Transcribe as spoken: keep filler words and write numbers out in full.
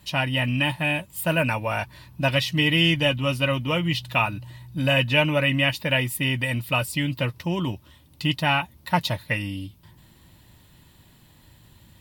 اعشاریه نه سلنه وه. دغه شمیرې د دوه زره دوه ویشت کال له جنوري میاشتې راهیسې د انفلاسیون تر ټولو ټیټه کچه ښیي.